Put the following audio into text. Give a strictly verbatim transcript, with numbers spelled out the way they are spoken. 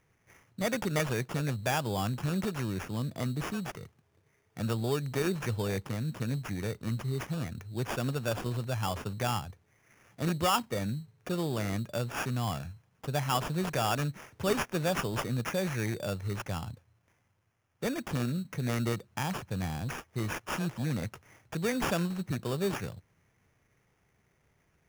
Nebuchadnezzar, king of Babylon, came to Jerusalem and besieged it. And the Lord gave Jehoiakim, king of Judah, into his hand, with some of the vessels of the house of God. And he brought them to the land of Shinar, to the house of his God, and placed the vessels in the treasury of his God. Then the king commanded Ashpenaz, his chief eunuch, to bring some of the people of Israel.